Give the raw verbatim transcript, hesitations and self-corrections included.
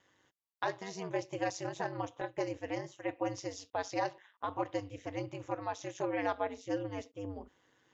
Altres investigacions han mostrat que diferents freqüències espacials aporten diferent informació sobre l'aparició d'un estímul.